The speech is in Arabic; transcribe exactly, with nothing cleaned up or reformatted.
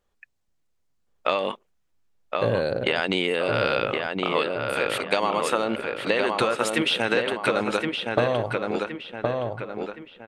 اه اه آه يعني آه يعني هقول لك في في آه الجامعه يعني هقول لك مثلا، في في اللي هي الجامعه اللي بتبقى مثلا تسليم اللي هي الشهادات اللي بتبقى والكلام تسليم ده. الشهادات اه والكلام ده.